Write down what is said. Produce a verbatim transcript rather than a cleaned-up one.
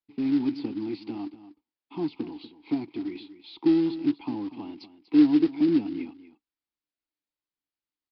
Everything would suddenly stop. Hospitals, factories, schools, and power plants, they all depend on you.